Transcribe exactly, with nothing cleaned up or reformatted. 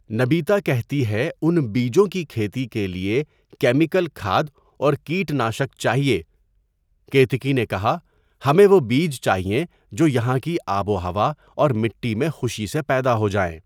نبیتا کہتی ہے ان بیجوں کی کھیتی کے لیے کیمیکل کھاد اور کیٹ ناشک چاہئے، کیتکی نے کہا، ہمیں وہ بیج چاہئیں جو یہاں کی آب و ہوا اور مٹی میں خوشی سے پیدا ہو جائیں۔